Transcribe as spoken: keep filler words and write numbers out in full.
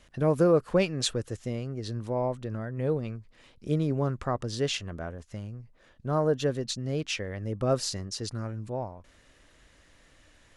And although acquaintance with a thing is involved in our knowing any one proposition about a thing, knowledge of its nature in the above sense is not involved.